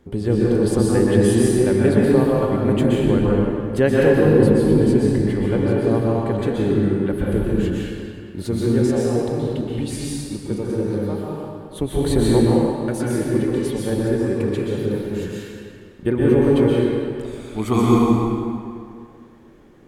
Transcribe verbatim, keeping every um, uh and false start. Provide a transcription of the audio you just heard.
Plaisir de te retrouver, Jesse, la Maison Phare avec Mathieu Dupoil, directeur de la Maison Finesse de Culture La Maison Phare au quartier de la Fontaine Rouge. Nous sommes venus à sa rencontre pour qu'il puisse nous présenter la Maison Phare, son fonctionnement, ainsi que les projets qui sont réalisés dans le quartier de la Fontaine Rouge. Bien le bonjour Mathieu. Bonjour à vous.